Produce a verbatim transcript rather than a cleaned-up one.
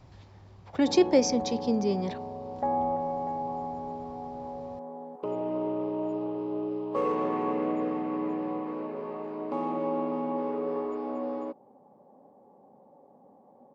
включи песню чикен динер.